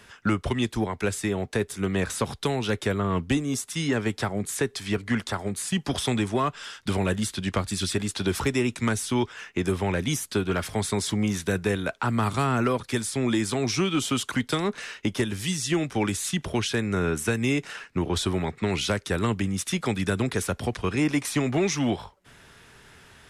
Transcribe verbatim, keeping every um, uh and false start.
Le premier tour a placé en tête le maire sortant, Jacques-Alain Benisti, avec quarante-sept virgule quarante-six pour cent des voix, devant la liste du Parti socialiste de Frédéric Massot et devant la liste de la France insoumise d'Adèle Amara. Alors, quels sont les enjeux de ce scrutin et quelle vision pour les six prochaines années? Nous recevons maintenant Jacques-Alain Benisti, candidat donc à sa propre réélection. Bonjour.